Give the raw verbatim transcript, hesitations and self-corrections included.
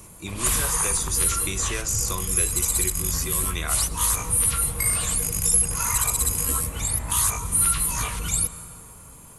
y muchas de sus especies son de distribución near.